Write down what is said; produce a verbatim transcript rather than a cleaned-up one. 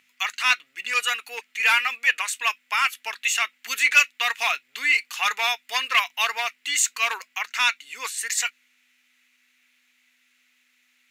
अर्थात् विनियोजनको तिरानब्बे दशमलव पाँच प्रतिशत पुँजीगत तर्फ दुई खर्ब पन्ध्र अर्ब तीस करोड अर्थात् यो शीर्षक